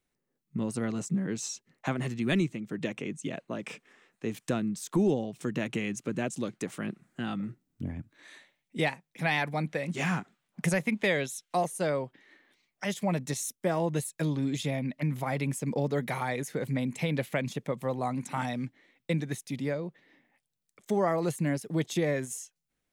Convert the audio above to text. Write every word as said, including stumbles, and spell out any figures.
most of our listeners haven't had to do anything for decades yet. Like they've done school for decades, but that's looked different. Um, right. Yeah. Can I add one thing? Yeah. Because I think there's also, I just want to dispel this illusion, inviting some older guys who have maintained a friendship over a long time into the studio for our listeners, which is